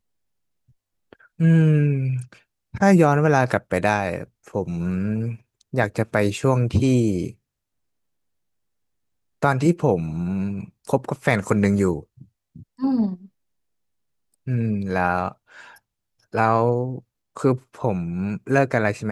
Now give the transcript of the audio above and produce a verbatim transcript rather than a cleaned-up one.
อืมถ้าย้อนเวลากลับไปได้ผมอยากจะไปช่วงที่ตอนที่ผมคบกับแฟนคนหนึ่งอยู่ อืมอืมแล้วแล้วคือผมเลิกกันแล้วใช่ไหม